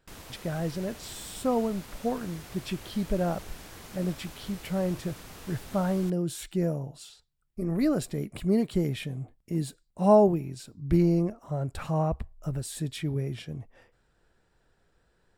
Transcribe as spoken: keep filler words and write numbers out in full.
guys, and it's so important that you keep it up and that you keep trying to refine those skills. In real estate, communication is always being on top of a situation.